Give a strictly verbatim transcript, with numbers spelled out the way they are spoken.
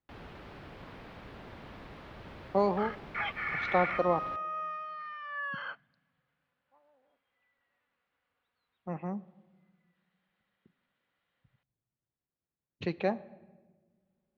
हो हो स्टार्ट करो आप। हम्म। ठीक है।